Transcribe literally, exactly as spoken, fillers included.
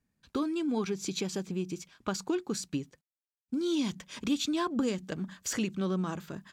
то он не может сейчас ответить, поскольку спит». «Нет, речь не об этом», — всхлипнула Марфа.